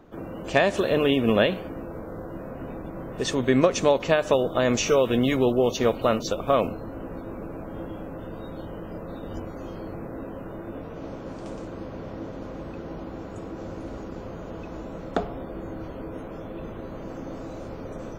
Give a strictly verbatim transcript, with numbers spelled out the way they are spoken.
Carefully and evenly. This will be much more careful, I am sure, than you will water your plants at home.